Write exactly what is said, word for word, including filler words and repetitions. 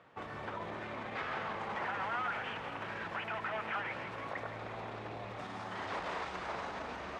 We're still code three.